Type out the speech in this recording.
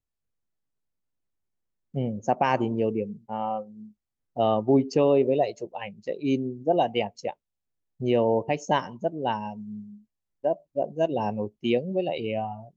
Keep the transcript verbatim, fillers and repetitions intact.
Ừ, Sapa thì nhiều điểm ờ, ờ, vui chơi với lại chụp ảnh check in rất là đẹp chị ạ. Nhiều khách sạn rất là rất rất rất là nổi tiếng với lại ờ,